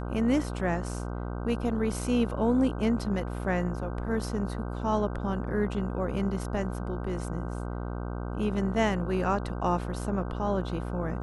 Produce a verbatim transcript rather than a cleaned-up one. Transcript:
In this dress, we can receive only intimate friends or persons who call upon urgent or indispensable business. Even then, we ought to offer some apology for it.